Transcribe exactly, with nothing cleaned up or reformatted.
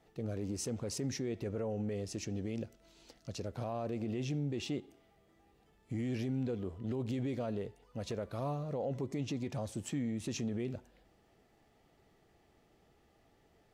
땡가리기 셈카 셈슈에 데브라옴메 세슈니베일라 아치라 가르기 레짐베시 유림달로 로기베갈레 아치라 가로 온포켄치기 단수츠 세슈니베일라